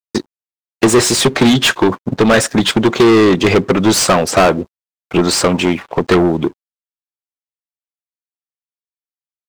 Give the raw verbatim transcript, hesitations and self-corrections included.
exercício crítico, muito mais crítico do que de reprodução, sabe? Produção de conteúdo.